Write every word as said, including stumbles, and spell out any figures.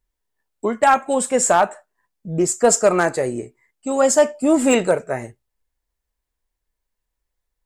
उल्टा आपको उसके साथ डिस्कस करना चाहिए कि वो ऐसा क्यों फील करता है।